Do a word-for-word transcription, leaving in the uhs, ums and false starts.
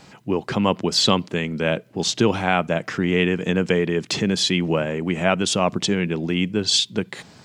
we'll come up with something that will still have that creative, innovative Tennessee way. We have this opportunity to lead this, the